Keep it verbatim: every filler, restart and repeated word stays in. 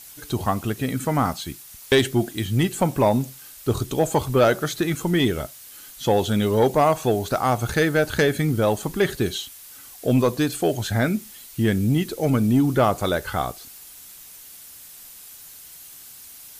toegankelijke informatie. Facebook is niet van plan de getroffen gebruikers te informeren, zoals in Europa volgens de A V G-wetgeving wel verplicht is, omdat dit volgens hen hier niet om een nieuw datalek gaat.